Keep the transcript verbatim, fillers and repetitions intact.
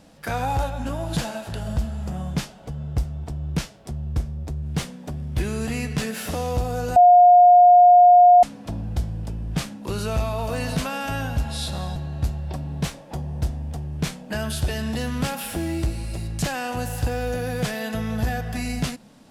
God knows I've done wrong. Duty before life was always my song. Now I'm spending my free time with her.